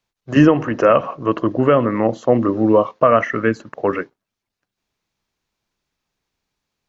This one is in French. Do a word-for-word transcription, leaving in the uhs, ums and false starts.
Dix ans plus tard, votre gouvernement semble vouloir parachever ce projet.